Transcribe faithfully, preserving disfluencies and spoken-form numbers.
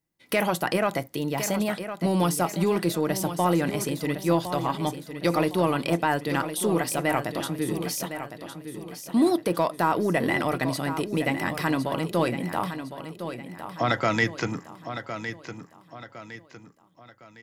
Kerhosta erotettiin jäseniä, muun muassa julkisuudessa paljon esiintynyt johtohahmo, joka oli tuolloin epäiltynä suuressa veropetosvyyhdissä. Muuttiko tämä uudelleenorganisointi mitenkään Cannonballin toimintaa? Ainakaan niiden, ainakaan niiden, ainakaan niiden, ainakaan niiden.